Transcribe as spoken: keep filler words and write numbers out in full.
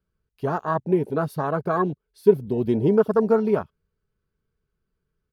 کیا آپ نے اتنا سارا کام صرف دو دن ہی میں ختم کر لیا؟